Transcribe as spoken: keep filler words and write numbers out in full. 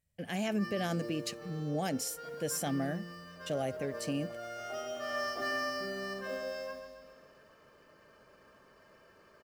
And I haven't been on the beach once this summer, July thirteenth.